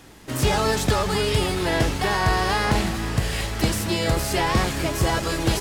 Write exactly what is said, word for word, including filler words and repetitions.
Делаю, чтобы иногда ты снился хотя бы мне.